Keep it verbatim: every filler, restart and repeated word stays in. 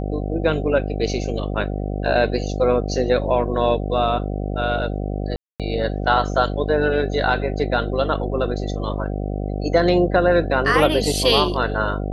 ওই গানগুলো আর কি বেশি শোনা হয়। বিশেষ করে হচ্ছে যে অর্ণব বা তাহসান, ওদের যে আগের যে গানগুলো না ওগুলা বেশি শোনা হয়। ইদানিং কালের গানগুলা বেশি শোনা হয় না।